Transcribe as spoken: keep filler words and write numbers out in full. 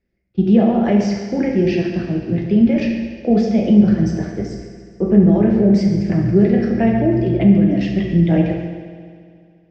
Die D A eis volle deursigtigheid oor tenders, koste en begunstigdes. Openbare fondse moet verantwoordelik gebruik word en inwoners verdien duidelik